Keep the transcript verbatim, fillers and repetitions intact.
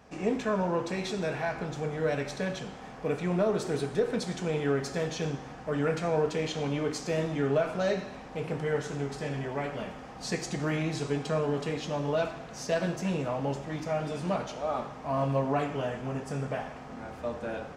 The internal rotation that happens when you're at extension. But if you'll notice, there's a difference between your extension or your internal rotation when you extend your left leg in comparison to extending your right leg. Six degrees of internal rotation on the left, seventeen, almost three times as much wow. on the right leg when it's in the back. I felt that.